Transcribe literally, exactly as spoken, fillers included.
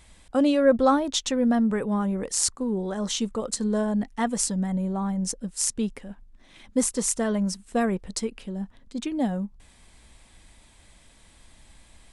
Only you're obliged to remember it while you're at school, else you've got to learn ever so many lines of speaker. Mister Stelling's very particular, did you know?